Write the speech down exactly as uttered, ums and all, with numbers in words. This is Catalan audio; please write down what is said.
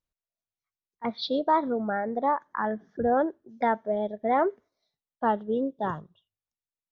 Així va romandre al front de Pegram per vint anys.